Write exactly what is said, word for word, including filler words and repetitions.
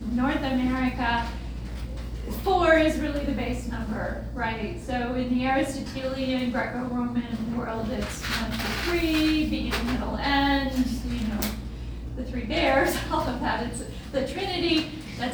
North America, four is really the base number, right? So in the Aristotelian Greco-Roman world, it's one, two, three, beginning, middle, end, you know, the three bears, all of that. It's the Trinity.